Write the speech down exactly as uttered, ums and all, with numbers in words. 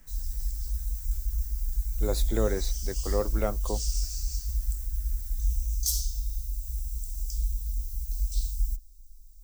Las flores de color blanco